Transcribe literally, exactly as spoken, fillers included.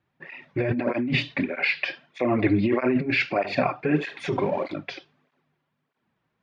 werden aber nicht gelöscht, sondern dem jeweiligen Speicherabbild zugeordnet.